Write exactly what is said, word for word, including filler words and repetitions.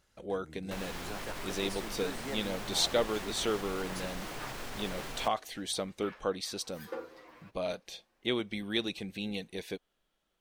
work, and then it is able to, you know, discover the server and then, you know, talk through some third-party system. But it would be really convenient if it